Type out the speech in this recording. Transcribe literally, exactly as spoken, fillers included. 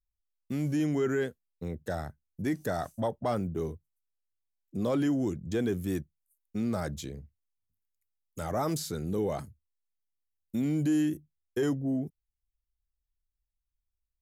ndị nwere nkà dịka kpakpando Nollywood Genevieve Nnaji na Ramsey Nouah, ndị egwu